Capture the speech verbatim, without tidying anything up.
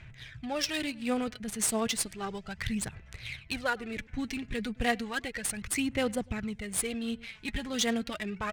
Можно е регионот да се соочи со длабока криза. И Владимир Путин предупредува дека санкциите од западните земји и предложеното ембарго